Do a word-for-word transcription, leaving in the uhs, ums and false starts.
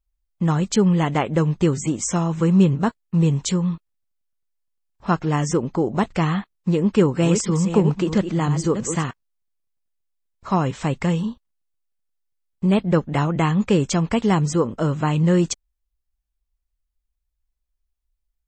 Nói chung là đại đồng tiểu dị so với miền Bắc, miền Trung. Hoặc là dụng cụ bắt cá, những kiểu ghe xuống cùng kỹ thuật làm ruộng xạ. Khỏi phải cấy. Nét độc đáo đáng kể trong cách làm ruộng ở vài nơi